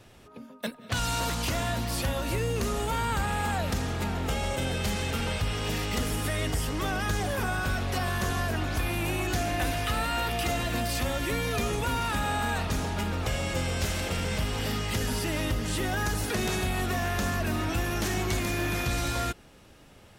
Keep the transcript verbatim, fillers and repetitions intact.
And I can't tell you why. If it's my heart that I'm feeling, and I can't tell you why. Is it just fear that I'm losing you?